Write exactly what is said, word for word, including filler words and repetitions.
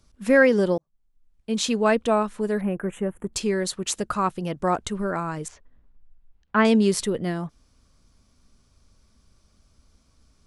Very little, and she wiped off with her handkerchief the tears which the coughing had brought to her eyes. I am used to it now.